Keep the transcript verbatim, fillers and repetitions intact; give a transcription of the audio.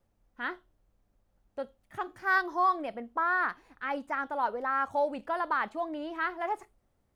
ฮะตัวข้างๆห้องเนี่ยเป็นป้าไอจามตลอดเวลาโควิดก็ระบาดช่วงนี้ฮะแล้วถ้า